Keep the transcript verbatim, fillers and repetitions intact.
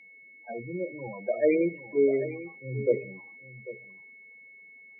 I do not know, but I will in person.